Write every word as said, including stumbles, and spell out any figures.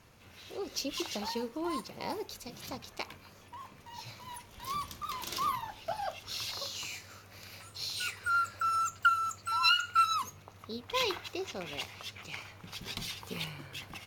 お、ちびたすごいじゃん。来た来た来た。痛いってそれ。